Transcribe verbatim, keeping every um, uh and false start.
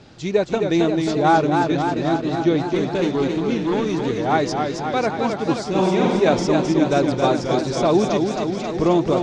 Dire também anunciaram investimentos de oitenta e oito milhões de reais para a construção e ampliação de unidades básicas de saúde, pronto a